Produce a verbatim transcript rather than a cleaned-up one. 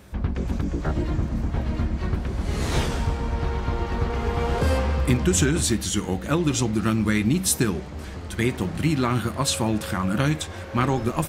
Intussen zitten ze ook elders op de runway niet stil. Twee tot drie lagen asfalt gaan eruit, maar ook de